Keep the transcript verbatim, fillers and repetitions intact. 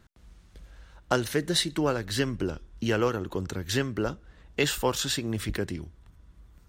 El fet de situar l'exemple i alhora el contraexemple és força significatiu.